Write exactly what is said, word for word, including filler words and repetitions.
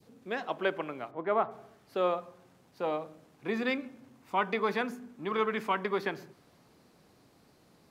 apply பண்ணுங்க ஓகேவா so so reasoning forty questions numerical ability forty questions